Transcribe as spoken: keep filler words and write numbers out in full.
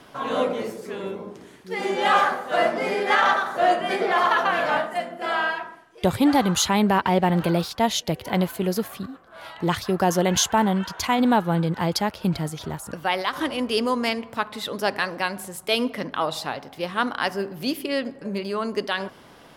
nog eens toe. Wir lachen, wir lachen, wir lachen den ganzen Tag. Doch hinter dem scheinbar albernen Gelächter steckt eine Philosophie. Lach-Yoga soll entspannen, die Teilnehmer wollen den Alltag hinter sich lassen. Weil Lachen in dem Moment praktisch unser ganzes Denken ausschaltet. Wir haben also wie viele Millionen Gedanken.